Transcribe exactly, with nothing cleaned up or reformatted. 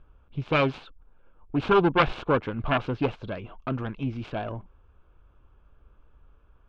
He says, "We saw the Brest squadron pass us yesterday under an easy sail."